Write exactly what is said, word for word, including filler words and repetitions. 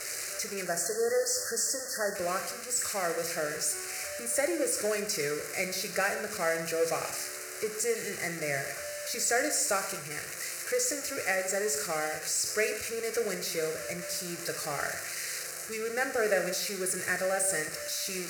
To the investigators, Kristen tried blocking his car with hers. He said he was going to, and she got in the car and drove off. It didn't end there. She started stalking him. Kristen threw eggs at his car, spray painted the windshield, and keyed the car. We remember that when she was an adolescent, she